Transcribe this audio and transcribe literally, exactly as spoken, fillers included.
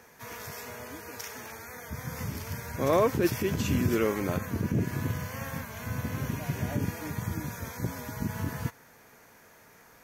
O, świeci zrovna.